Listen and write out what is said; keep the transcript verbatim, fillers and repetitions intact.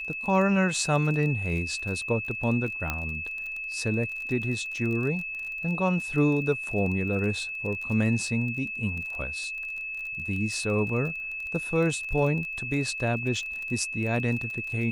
The coroner, summoned in haste, has got upon the ground, selected his jury, and gone through the formularies for commencing the inquest. These over, the first point to be established is the identification